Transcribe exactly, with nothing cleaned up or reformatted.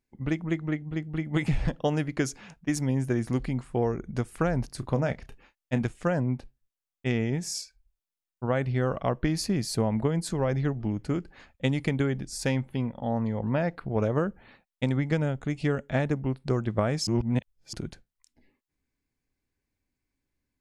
blick, blick, blick, blick, blick, blick, only because this means that it's looking for the friend to connect. And the friend is right here, R P C. So I'm going to write here Bluetooth, and you can do it the same thing on your Mac, whatever. And we're gonna click here, add a Bluetooth device.